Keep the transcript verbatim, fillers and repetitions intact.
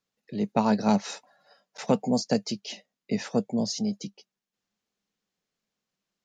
les paragraphes frottement statique et frottement cinétique.